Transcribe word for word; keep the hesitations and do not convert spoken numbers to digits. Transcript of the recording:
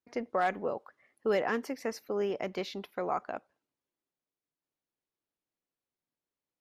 Brad Wilk, who had unsuccessfully auditioned for lockup.